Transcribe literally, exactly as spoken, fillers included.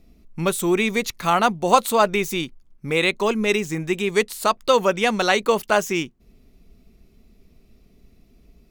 ਮਸੂਰੀ ਵਿੱਚ ਖਾਣਾ ਬਹੁਤ ਸੁਆਦੀ ਸੀ। ਮੇਰੇ ਕੋਲ ਮੇਰੀ ਜ਼ਿੰਦਗੀ ਵਿੱਚ ਸਭ ਤੋਂ ਵਧੀਆ ਮਲਾਈ ਕੋਫ਼ਤਾ ਸੀ।